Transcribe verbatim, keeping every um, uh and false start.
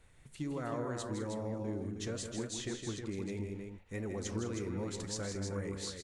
A few hours we all knew just which ship was gaining, and it was really a most exciting race.